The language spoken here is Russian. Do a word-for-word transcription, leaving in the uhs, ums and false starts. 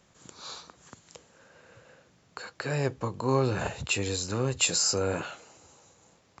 какая погода через два часа